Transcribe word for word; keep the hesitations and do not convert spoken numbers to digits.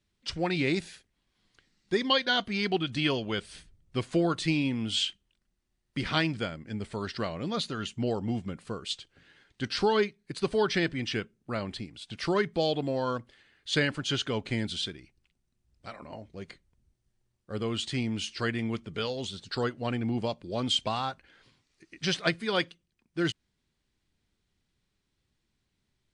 twenty-eighth, they might not be able to deal with the four teams behind them in the first round, unless there's more movement first. Detroit, it's the four championship round teams. Detroit, Baltimore, San Francisco, Kansas City. I don't know, like, are those teams trading with the Bills? Is Detroit wanting to move up one spot? Just, I feel like there's